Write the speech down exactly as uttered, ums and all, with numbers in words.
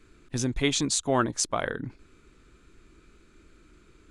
His impatient scorn expired.